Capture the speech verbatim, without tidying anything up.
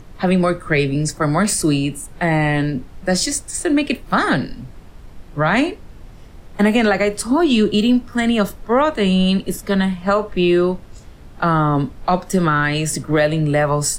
having more cravings for more sweets, and that just doesn't make it fun, right? And again, like I told you, eating plenty of protein is gonna help you um, optimize ghrelin levels